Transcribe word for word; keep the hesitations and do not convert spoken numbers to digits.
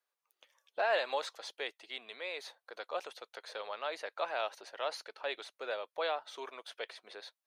Lääne-Moskvas peeti kinni mees, keda kahtlustatakse oma naise kaheaastase rasket haigust põdeva poja surnuks peksmises.